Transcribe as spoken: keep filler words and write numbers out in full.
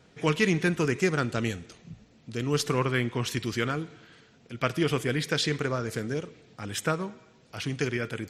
Cualquier intento de quebrantamiento de nuestro orden constitucional, el Partido Socialista siempre va a defender al Estado, a su integridad territorial.